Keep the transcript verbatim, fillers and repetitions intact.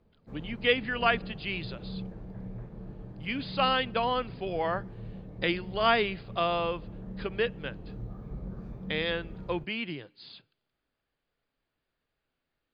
when you gave your life to Jesus, you signed on for a life of commitment and obedience.